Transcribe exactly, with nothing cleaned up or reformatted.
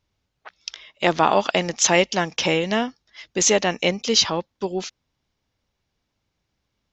Er war auch eine Zeit lang Kellner, bis er dann endlich hauptberuflich